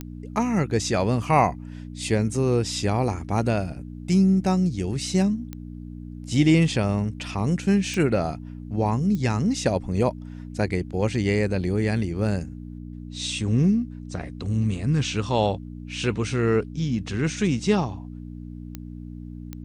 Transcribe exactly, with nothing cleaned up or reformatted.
二个小问号选自小喇叭的叮当邮箱。吉林省长春市的王阳小朋友在给博士爷爷的留言里问：熊在冬眠的时候是不是一直睡觉？